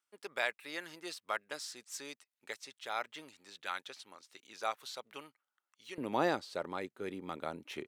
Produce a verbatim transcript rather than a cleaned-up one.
تہٕ بیٹرین ہٕنٛدِس بڑنس سۭتۍ سۭتۍ گژھِ چارجنگ ہٕنٛدِس ڈانٛچس منٛز تہِ اضافہٕ سپدُن یہِ نمایاں سرمایہ کٲری منٛگان چھِ۔